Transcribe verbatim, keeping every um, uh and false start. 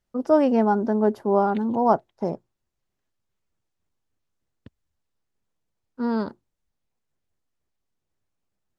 극적이게 만든 걸 좋아하는 것 같아. 응,